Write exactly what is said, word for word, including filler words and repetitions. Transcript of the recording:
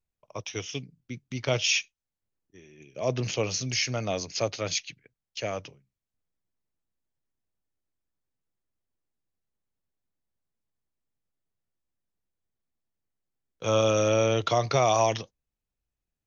atıyorsun. Bir, birkaç e, adım sonrasını düşünmen lazım. Satranç gibi. Kağıt oyunu. Ee, kanka hard,